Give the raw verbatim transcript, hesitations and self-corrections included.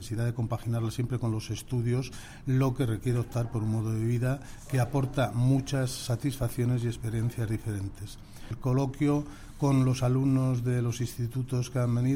necesidad de compaginarla siempre con los estudios, lo que requiere optar por un modo de vida que aporta muchas satisfacciones y experiencias diferentes. El coloquio con los alumnos de los institutos que han venido